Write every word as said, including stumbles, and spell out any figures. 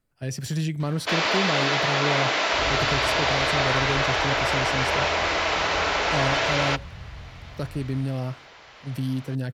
A jestli přihlíží k manuskriptu, mají opravdu kritickou práci na Bergen, češtinu, to se nejsem jistý. Ale taky by měla vyjít v nějaké